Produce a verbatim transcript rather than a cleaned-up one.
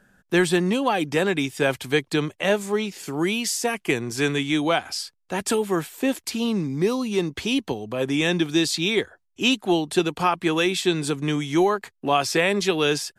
There's a new identity theft victim every three seconds in the U S That's over fifteen million people by the end of this year, equal to the populations of New York, Los Angeles,